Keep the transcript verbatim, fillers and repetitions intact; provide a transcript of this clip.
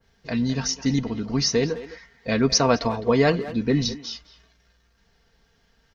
à l'Université libre de Bruxelles et à l'Observatoire royal de Belgique.